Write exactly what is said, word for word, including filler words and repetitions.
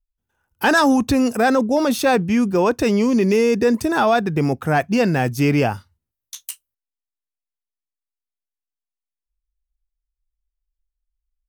Ana hutun ranar goma sha biyu ga watan Yuni ne don tunawa da dimokuraɗiyyar Najeriya.